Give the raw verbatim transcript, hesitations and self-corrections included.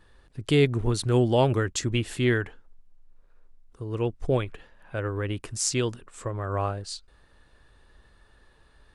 The gig was no longer to be feared. The little point had already concealed it from our eyes.